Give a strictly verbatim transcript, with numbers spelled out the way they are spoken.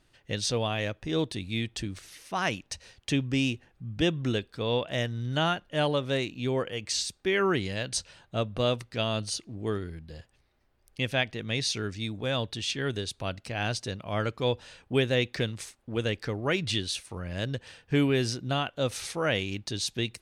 And so I appeal to you to fight, to be biblical and not elevate your experience above God's Word. In fact, it may serve you well to share this podcast and article with a conf- with a courageous friend who is not afraid to speak